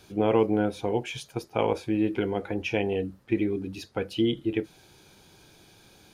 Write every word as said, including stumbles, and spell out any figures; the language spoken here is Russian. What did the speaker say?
Международное сообщество стало свидетелем окончания периода деспотии и репрессий.